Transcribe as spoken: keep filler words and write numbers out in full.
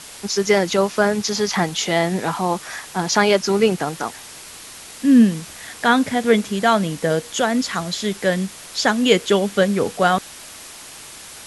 之间的纠纷、知识产权，然后呃商业租赁等等。嗯，刚刚 Catherine 提到你的专长是跟商业纠纷有关。